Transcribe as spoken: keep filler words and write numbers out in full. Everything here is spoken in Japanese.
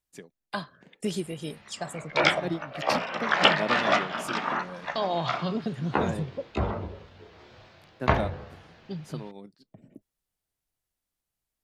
ですよ。あ、ぜひぜひ聞かせてください。あまり愚痴っぽくならないようにするので、ああ、なるほど。はい。なんか、うんうん。その、